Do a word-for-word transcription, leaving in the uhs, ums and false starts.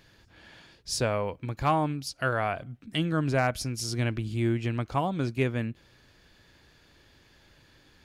So McCollum's or uh, Ingram's absence is going to be huge, and McCollum is given